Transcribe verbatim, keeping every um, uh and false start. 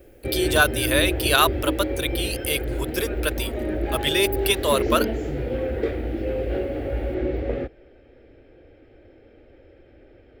की जाती है कि आप प्रपत्र की एक मुद्रित प्रति अभिलेख के तौर पर